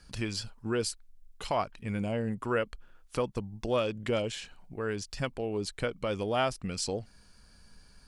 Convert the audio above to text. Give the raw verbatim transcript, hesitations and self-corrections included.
His wrist caught in an iron grip, felt the blood gush where his temple was cut by the last missile.